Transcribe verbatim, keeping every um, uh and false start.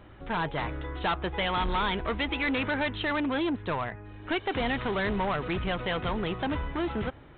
project. Shop the sale online or visit your neighborhood Sherwin-Williams store. Click the banner to learn more. Retail sales only. Some exclusions apply.